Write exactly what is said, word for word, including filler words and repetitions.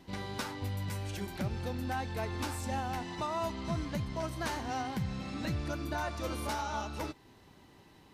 Dù cầm cầm nai cài biết xa bao con lịch bó na lịch con đã cho xa thông